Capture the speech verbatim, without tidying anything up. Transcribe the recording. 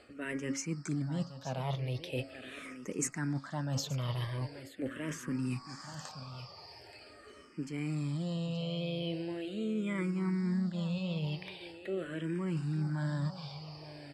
जब से दिल में करार नहीं खे। तो इसका मुखरा मैं सुना रहा हूँ, मुखरा सुनिए। जय मैया अम्बे तोहर महिमा